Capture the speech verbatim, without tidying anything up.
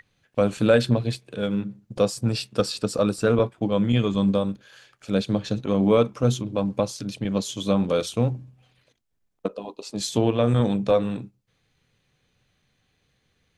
Weil vielleicht mache ich ähm, das nicht, dass ich das alles selber programmiere, sondern vielleicht mache ich das über WordPress und dann bastel ich mir was zusammen, weißt du? Da dauert das nicht so lange und dann